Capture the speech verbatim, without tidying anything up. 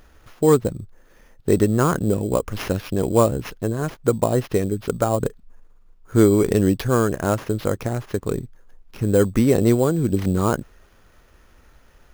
before them. They did not know what procession it was, and asked the bystanders about it, who, in return, asked them sarcastically, "Can there be anyone who does not